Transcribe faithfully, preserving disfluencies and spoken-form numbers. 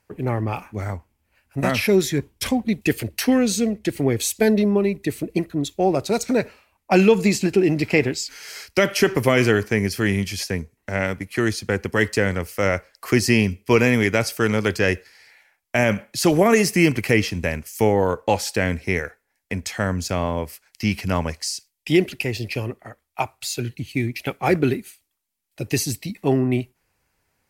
in Armagh. Wow. And that wow. shows you a totally different tourism, different way of spending money, different incomes, all that. So that's kind of, I love these little indicators. That TripAdvisor thing is very interesting. Uh, I'd be curious about the breakdown of uh, cuisine. But anyway, that's for another day. Um, so what is the implication then for us down here in terms of the economics? The implications, John, are absolutely huge. Now, I believe that this is the only